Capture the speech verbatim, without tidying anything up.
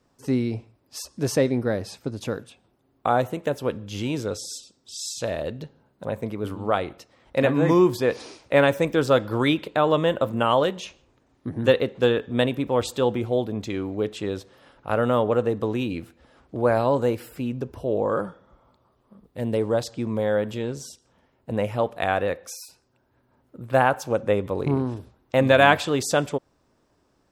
the the saving grace for the church? I think that's what Jesus said, and I think he was right. And it moves it. And I think there's a Greek element of knowledge mm-hmm. that it, the many people are still beholden to, which is, I don't know, what do they believe? Well, they feed the poor, and they rescue marriages, and they help addicts. That's what they believe. Mm. And that actually central